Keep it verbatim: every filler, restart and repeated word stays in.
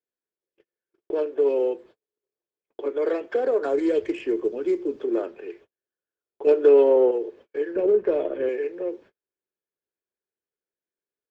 Cuando, cuando arrancaron había, qué sé yo, como diez postulantes. Cuando en una vuelta, eh, no,